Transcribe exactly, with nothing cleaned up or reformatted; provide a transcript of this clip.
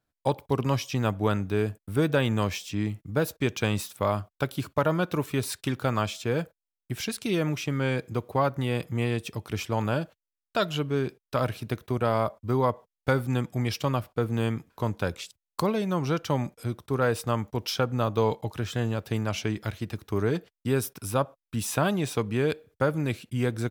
odporności na błędy, wydajności, bezpieczeństwa. Takich parametrów jest kilkanaście i wszystkie je musimy dokładnie mieć określone, tak żeby ta architektura była pewnym, umieszczona w pewnym kontekście. Kolejną rzeczą, która jest nam potrzebna do określenia tej naszej architektury, jest zapisanie sobie pewnych i